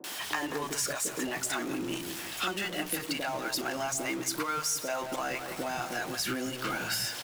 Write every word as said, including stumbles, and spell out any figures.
And we'll discuss it the next time we meet. one hundred fifty dollars. My last name is Gross, spelled like, wow, that was really gross.